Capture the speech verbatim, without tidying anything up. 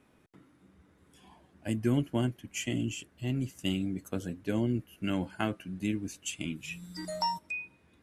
I don't want to change anything because I don't know how to deal with change.